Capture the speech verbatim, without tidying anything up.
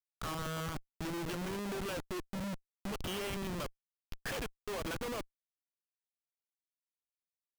อ่ายังไม่รู้เลยเมื่อกี้เองแบบแค่ตรวจแล้วก็แบบ